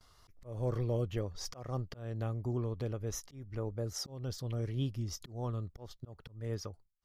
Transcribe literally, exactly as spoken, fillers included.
Horloĝo, staranta en angulo de la vestiblo, belsone sonorigis duonon post noktomezo.